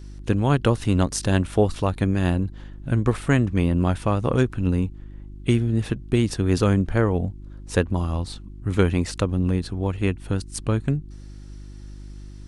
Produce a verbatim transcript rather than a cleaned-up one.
Then why doth he not stand forth like a man, and befriend me and my father openly, even if it be to his own peril?" said Myles, reverting stubbornly to what he had first spoken.